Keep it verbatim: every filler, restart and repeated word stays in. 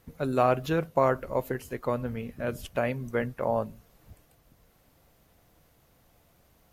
a larger part of its economy as time went on.